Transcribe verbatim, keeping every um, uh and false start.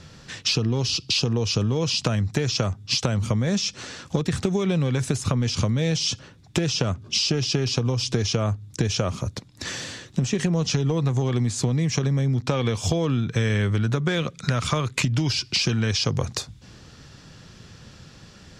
שלוש שלוש שלוש שתיים תשע שתיים חמש, או תכתבו אלינו אל אפס חמש חמש תשע שש שש שלוש תשע תשע אחת. נמשיך עם עוד שאלות, נעבור אל המסרונים. שואלים האם מותר לאכול אה, ולדבר לאחר קידוש של שבת.